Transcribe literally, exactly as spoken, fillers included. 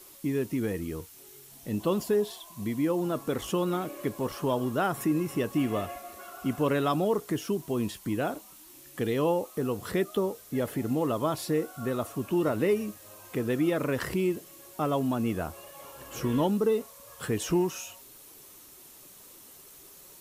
y de Tiberio. Entonces vivió una persona que por su audaz iniciativa y por el amor que supo inspirar, creó el objeto y afirmó la base de la futura ley que debía regir a la humanidad. Su nombre, Jesús